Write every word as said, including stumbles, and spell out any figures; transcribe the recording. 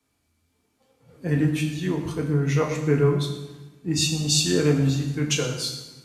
Elle étudie auprès de George Bellows et s'initie à la musique de jazz.